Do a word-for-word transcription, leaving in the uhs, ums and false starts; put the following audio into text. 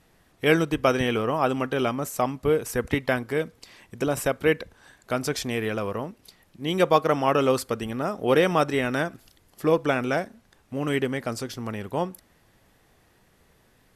எழுநூற்றி பதினேழு வரும். அது மட்டும் இல்லாமல் சம்பு, செப்டிக் டேங்க்கு இதெல்லாம் செப்பரேட் கன்ஸ்ட்ரக்ஷன் ஏரியாவில் வரும். நீங்கள் பார்க்குற மாடல் ஹவுஸ் பார்த்திங்கன்னா ஒரே மாதிரியான ஃப்ளோர் பிளானில் மூணு வீடுமே கன்ஸ்ட்ரக்ஷன் பண்ணியிருக்கோம்.